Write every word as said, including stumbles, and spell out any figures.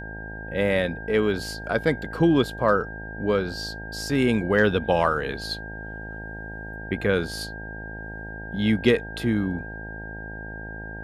And it was, I think the coolest part was seeing where the bar is, because you get to